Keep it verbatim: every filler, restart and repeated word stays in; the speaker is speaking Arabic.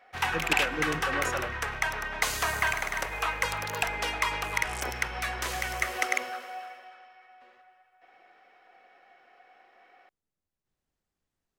تحب تعمله أنت مثلًا؟